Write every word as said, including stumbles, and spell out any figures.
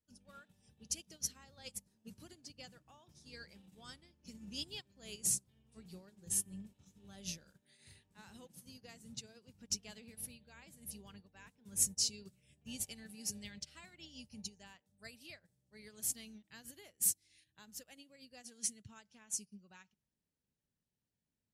were. We take those highlights, we put them together all here in one convenient place for your listening pleasure. Uh, hopefully you guys enjoy what we put together here for you guys. And if you want to go back and listen to these interviews in their entirety, you can do that right here where you're listening as it is. Um, so anywhere you guys are listening to podcasts, you can go back